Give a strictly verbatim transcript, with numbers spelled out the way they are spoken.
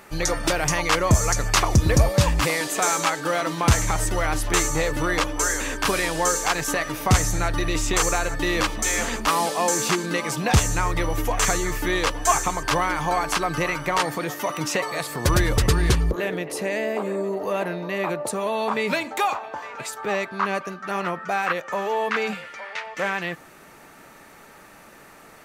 Nigga better hang it up like a coat, nigga. Every time I grab the mic, I swear I speak that real. Put in work, I done sacrificed, and I did this shit without a deal. I don't owe you niggas nothing, I don't give a fuck how you feel. I'ma grind hard till I'm dead and gone for this fucking check, that's for real. Let me tell you what a nigga told me. Link up! Expect nothing, don't nobody owe me. Grinding.